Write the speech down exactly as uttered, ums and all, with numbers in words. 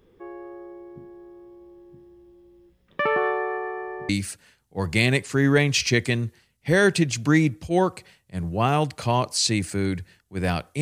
Beef, organic free-range chicken, heritage breed pork, and wild-caught seafood without